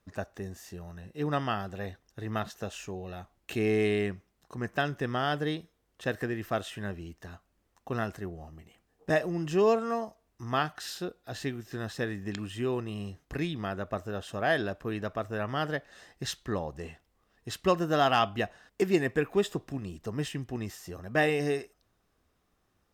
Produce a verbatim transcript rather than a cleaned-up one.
attenzione, e una madre rimasta sola che, come tante madri, cerca di rifarsi una vita con altri uomini. Beh, un giorno Max, a seguito di una serie di delusioni, prima da parte della sorella e poi da parte della madre, esplode. Esplode dalla rabbia e viene per questo punito, messo in punizione. Beh,